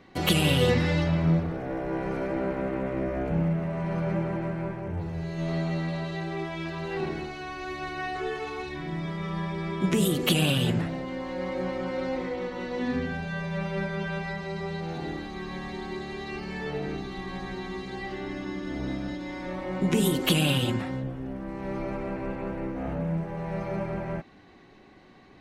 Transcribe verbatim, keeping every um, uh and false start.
Game. B game. B game.